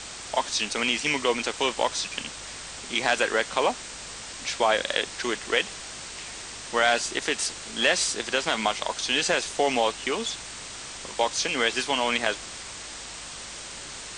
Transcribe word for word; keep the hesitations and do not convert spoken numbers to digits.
oxygen. So when his hemoglobins are full of oxygen, he has that red color, which is why I drew it red. Whereas if it's less, if it doesn't have much oxygen, this has four molecules of oxygen, whereas this one only has